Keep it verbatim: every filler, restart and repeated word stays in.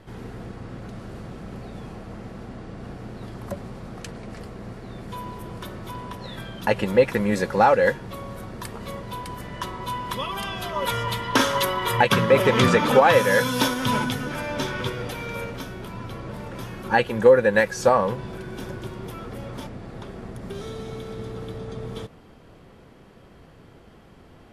I can make the music louder. I can make the music quieter. I can go to the next song.